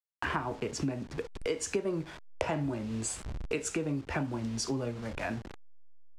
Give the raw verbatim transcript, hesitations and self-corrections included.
how it's meant to be. It's giving Penguins. It's giving Penguins all over again.